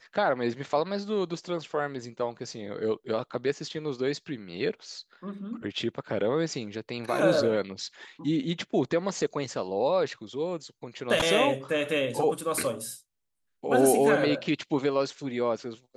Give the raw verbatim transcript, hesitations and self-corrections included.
Cara, mas me fala mais do- dos Transformers, então, que assim, eu, eu acabei assistindo os dois primeiros, Uhum. curti pra caramba, mas assim, já tem vários Cara, anos. E, e, tipo, tem uma sequência lógica, os outros, continuação, tem, tem, tem, são ou, continuações. Mas ou, assim, ou é meio cara, que, tipo, Velozes e Furiosos,